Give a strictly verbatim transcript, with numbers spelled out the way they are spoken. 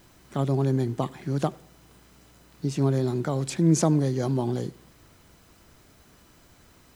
教導我哋明白曉得，以致我哋能夠清心嘅仰望你。